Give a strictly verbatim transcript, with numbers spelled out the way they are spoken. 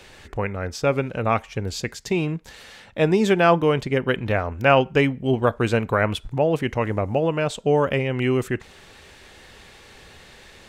zero point nine seven, and oxygen is sixteen. And these are now going to get written down. Now, they will represent grams per mole if you're talking about molar mass, or A M U if you're